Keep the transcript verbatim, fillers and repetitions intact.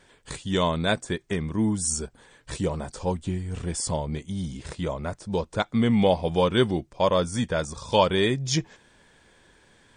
خیانت امروز، خیانت‌های رسانه‌ای، خیانت با طعم ماهواره و پارازیت از خارج